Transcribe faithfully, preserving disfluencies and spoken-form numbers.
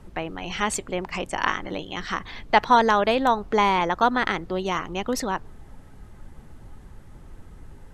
ไปไหมห้าสิบเล่มใครจะอ่านอะไรอย่างเงี้ยค่ะแต่พอเราได้ลองแปลแล้วก็มาอ่านตัวอย่างเนี่ยก็รู้สึกว่า